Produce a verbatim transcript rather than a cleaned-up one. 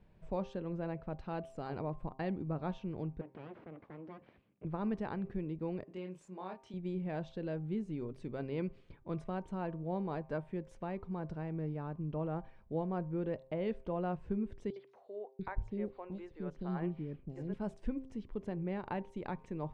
Vorstellung seiner Quartalszahlen aber vor allem überraschen und begeistern konnte, war mit der Ankündigung, den Smart-T V-Hersteller Vizio zu übernehmen. Und zwar zahlt Walmart dafür zwei Komma drei Milliarden Dollar. Walmart würde elf Komma fünfzig Dollar pro Aktie von Vizio zahlen. Das sind fast fünfzig Prozent mehr, als die Aktie noch